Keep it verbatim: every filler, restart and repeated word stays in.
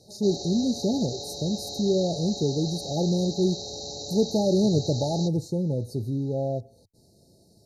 Actually, in the show notes, thanks to uh, Anchor, they just automatically put that in at the bottom of the show notes if you uh,